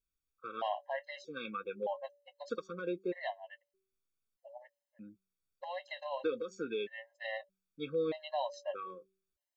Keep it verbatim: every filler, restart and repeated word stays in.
から台北市内までもちょっと離れてる。うん。遠いけど、でもバスで日本円に直したら